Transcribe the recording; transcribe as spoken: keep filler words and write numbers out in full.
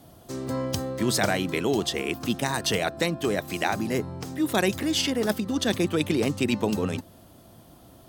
Più sarai veloce, efficace, attento e affidabile, più farai crescere la fiducia che i tuoi clienti ripongono in te.